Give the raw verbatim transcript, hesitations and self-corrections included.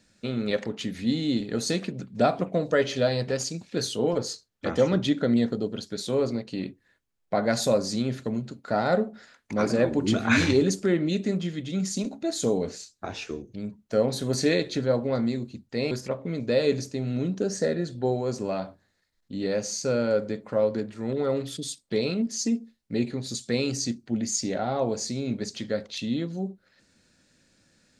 em Apple T V. Eu sei que dá para compartilhar em até cinco pessoas. É até uma Nossa, dica minha que eu dou para as pessoas, né? Que pagar sozinho fica muito caro, mas a Apple caramba. T V, eles permitem dividir em cinco pessoas. Achou. Então, se você tiver algum amigo que tem, eles trocam uma ideia, eles têm muitas séries boas lá. E essa The Crowded Room é um suspense, meio que um suspense policial, assim, investigativo.